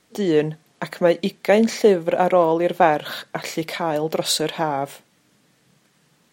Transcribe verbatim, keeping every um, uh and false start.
dyn ac mae ugain llyfr ar ôl i'r ferch allu cael dros yr haf.